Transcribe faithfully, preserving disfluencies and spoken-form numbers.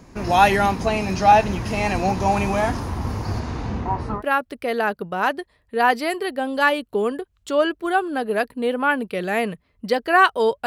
While you're on plane and driving, you can and won't go anywhere. प्राप्त कयलाक बाद राजेन्द्र गंगाईकोंड चोलपुरम नगरक निर्माण कयलनि, जकरा ओ